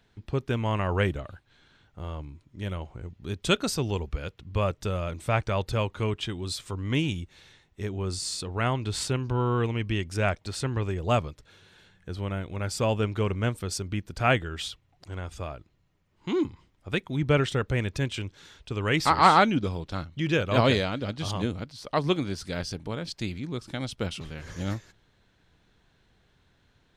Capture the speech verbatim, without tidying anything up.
put them on our radar. Um, you know, it, it took us a little bit, but uh, in fact, I'll tell Coach, it was for me, it was around December, let me be exact, December the eleventh is when I when I saw them go to Memphis and beat the Tigers, and I thought, hmm, I think we better start paying attention to the racers. I, I knew the whole time. You did? Okay. Oh, yeah, I, I just uh-huh. knew. I just I was looking at this guy, I said, boy, that's Steve. He looks kind of special there, you know?